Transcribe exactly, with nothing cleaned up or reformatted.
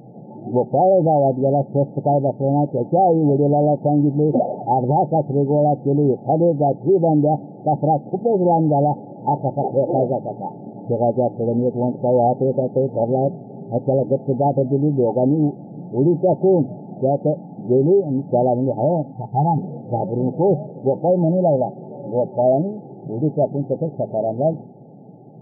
व काळेगावात गेला स्वस्त काय बसवणार. त्याच्या आई वडिलाला सांगितले अर्धा कासरे गोळा केले, एखादे गाठी बांध्या, कासरा खूपच लहान झाला, हा कसा फेकायचा कसा. फेकायच्या थोडं एक वंश काही हात येत आहे ठरला, त्याला गच्च गाठ दिली, दोघांनी उडी टाकून त्यात गेली आणि त्याला म्हणजे हा सखाराम घाबरू नको गोपाळ म्हणू लागला. गोपाळाने उडी टाकून त्याचं सखारामला